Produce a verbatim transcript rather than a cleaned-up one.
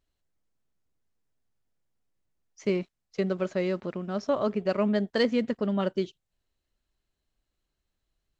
Sí, siendo perseguido por un oso o que te rompen tres dientes con un martillo.